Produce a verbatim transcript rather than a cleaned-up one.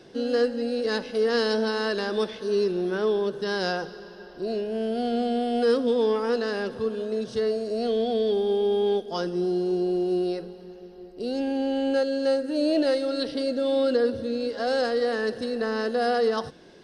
الذي أحياها لمحيي الموتى إنه على كل شيء قدير. إن الذين يلحدون في آياتنا لا يخفون